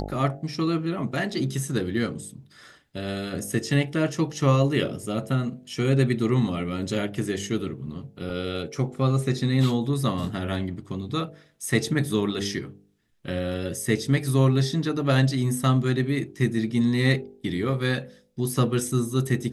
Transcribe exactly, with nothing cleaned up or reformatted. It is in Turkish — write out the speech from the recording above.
tık artmış olabilir ama bence ikisi de, biliyor musun? Ee, seçenekler çok çoğaldı ya. Zaten şöyle de bir durum var. Bence herkes yaşıyordur bunu. Ee, çok fazla seçeneğin olduğu zaman herhangi bir konuda seçmek zorlaşıyor. Ee, seçmek zorlaşınca da bence insan böyle bir tedirginliğe giriyor ve bu sabırsızlığı